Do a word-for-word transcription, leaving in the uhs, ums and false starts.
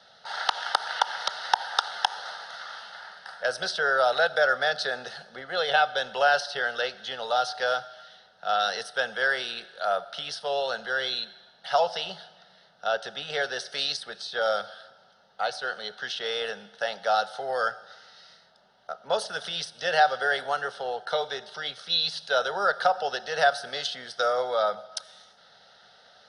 As Mister Ledbetter mentioned, we really have been blessed here in Lake Junaluska. Uh, it's been very uh, peaceful and very healthy uh, to be here this feast, which uh, I certainly appreciate and thank God for. Uh, most of the feasts did have a very wonderful COVID-free feast. Uh, there were a couple that did have some issues, though. Uh,